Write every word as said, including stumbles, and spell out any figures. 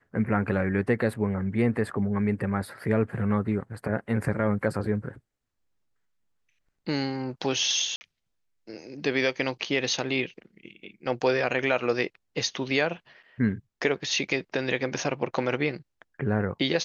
En plan, que la biblioteca es buen ambiente, es como un ambiente más social, pero no, tío, está encerrado en casa siempre. Mm, pues mm, debido a que no quiere salir y no puede arreglar lo de estudiar, Mm, creo que sí que tendría que empezar por comer bien. claro. Y ya